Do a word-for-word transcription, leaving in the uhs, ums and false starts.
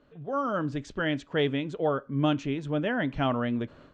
Worms experience cravings or munchies when they're encountering the